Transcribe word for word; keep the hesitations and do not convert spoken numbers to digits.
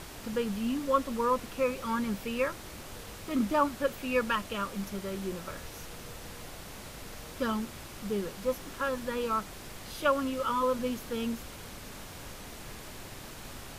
to be, do you want the world to carry on in fear? Then don't put fear back out into the universe. Don't do it. Just because they are showing you all of these things,